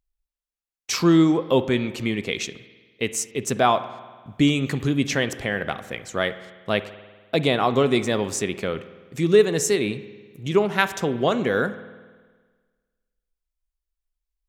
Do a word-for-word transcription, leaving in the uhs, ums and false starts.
true open communication. It's it's about being completely transparent about things, right? Like, again, I'll go to the example of a city code. If you live in a city, you don't have to wonder